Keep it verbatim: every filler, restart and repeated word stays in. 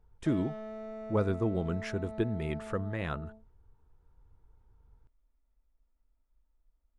two. Whether the woman should have been made from man.